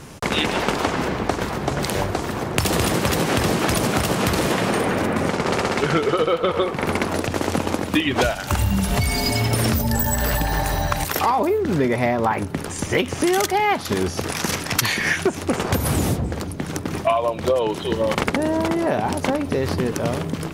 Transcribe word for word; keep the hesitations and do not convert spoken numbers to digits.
He can die. Oh, he was a nigga had like six seal caches. All them gold too, huh? Hell yeah, I'll take that shit though.